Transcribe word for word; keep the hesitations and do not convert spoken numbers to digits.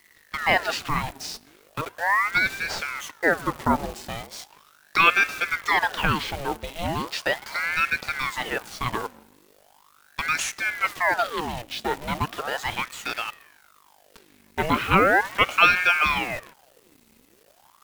not the streets, but officers of the provinces, guided for the dedication of the image that Nebuchadnezzar had set up. And they stood before the image that Nebuchadnezzar had set up. And the whole had laid down.